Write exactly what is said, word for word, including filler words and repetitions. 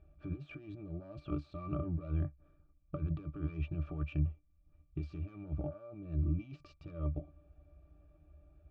For this reason, the loss of a son or brother, or the deprivation of fortune, is to him of all men least terrible.